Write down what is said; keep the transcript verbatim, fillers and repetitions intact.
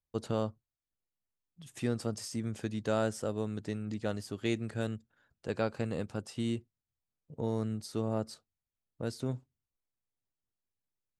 Mutter vierundzwanzig sieben für die da ist, aber mit denen die gar nicht so reden können, der gar keine Empathie und so hat. Weißt du?